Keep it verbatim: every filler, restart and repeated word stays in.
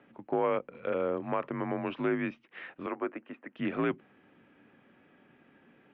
Коко е, матимемо можливість зробити якийсь такий глиб